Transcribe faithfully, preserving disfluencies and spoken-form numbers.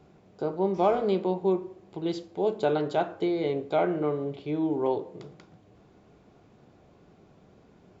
Kebun Baru Neighbourhood Police Post, Jalan Jati and Cairnhill Road.